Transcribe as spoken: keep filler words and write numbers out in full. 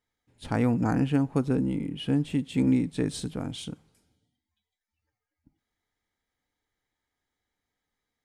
采用男生或者女生去经历这次转世。